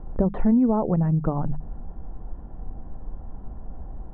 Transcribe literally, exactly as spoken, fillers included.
They'll turn you out when I'm gone.